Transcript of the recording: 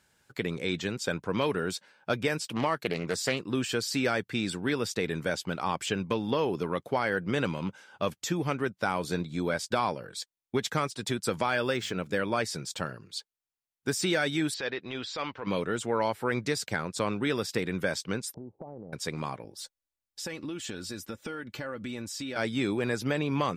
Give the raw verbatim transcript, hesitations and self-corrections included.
marketing agents and promoters against marketing the Saint Lucia C I P's real estate investment option below the required minimum of two hundred thousand U S dollars, which constitutes a violation of their license terms. The C I U said it knew some promoters were offering discounts on real estate investments through financing models. Saint Lucia's is the third Caribbean C I U in as many months